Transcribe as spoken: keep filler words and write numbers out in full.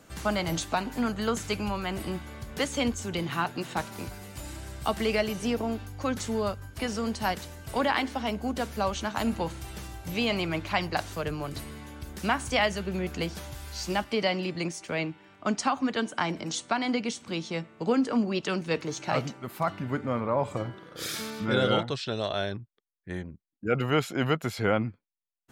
Von den entspannten und lustigen Momenten bis hin zu den harten Fakten. Ob Legalisierung, Kultur, Gesundheit oder einfach ein guter Plausch nach einem Buff. Wir nehmen kein Blatt vor den Mund. Mach's dir also gemütlich, schnapp dir deinen Lieblingsstrain und tauch mit uns ein in spannende Gespräche rund um Weed und Wirklichkeit. Also, fuck, ich wollte nur einen Raucher. Ja, der raucht doch schneller ein. Ja, du wirst, ihr wirst es hören.